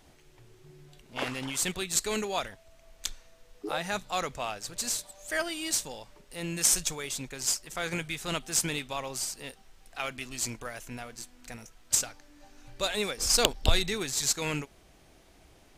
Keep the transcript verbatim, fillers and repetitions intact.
And then you simply just go into water. I have auto-pause, which is fairly useful in this situation, because if I was going to be filling up this many bottles, it, I would be losing breath, and that would just kind of suck. But anyways, so all you do is just go into